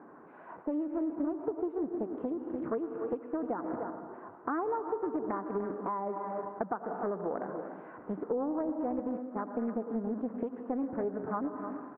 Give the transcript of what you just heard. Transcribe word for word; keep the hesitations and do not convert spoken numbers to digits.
So you can make decisions to keep, tweak, fix or dump. I like to think of marketing as a bucket full of water. There's always going to be something that you need to fix and improve upon.